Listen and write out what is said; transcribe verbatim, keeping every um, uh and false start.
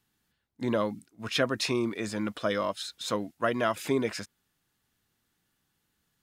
you know, whichever team is in the playoffs. So right now, Phoenix is